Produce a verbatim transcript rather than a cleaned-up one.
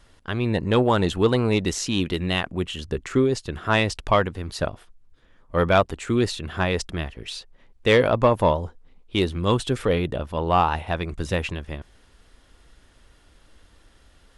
I mean that no one is willingly deceived in that which is the truest and highest part of himself, or about the truest and highest matters. There, above all, he is most afraid of a lie having possession of him.